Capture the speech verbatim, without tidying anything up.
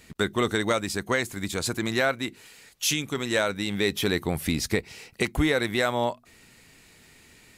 Per quello che riguarda i sequestri, diciassette miliardi, cinque miliardi invece le confische. E qui arriviamo